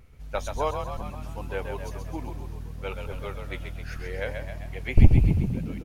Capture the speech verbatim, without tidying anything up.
Das Wort kommt von der Wurzel Kuru, welche wörtlich schwer, gewichtig bedeutet.